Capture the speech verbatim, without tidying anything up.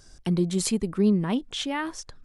"And did you see the Green Knight?" she asked.